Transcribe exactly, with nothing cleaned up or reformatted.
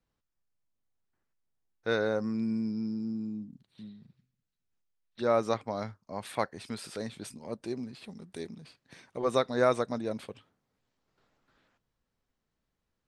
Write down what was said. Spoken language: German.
Ähm, ja, sag mal. Oh fuck, ich müsste es eigentlich wissen. Oh, dämlich, Junge, dämlich. Aber sag mal, ja, sag mal die Antwort.